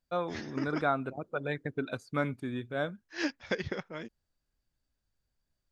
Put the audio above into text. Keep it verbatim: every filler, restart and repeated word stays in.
ونرجع عند الحته اللي هي كانت الاسمنت دي، فاهم؟ ايوه ايوه.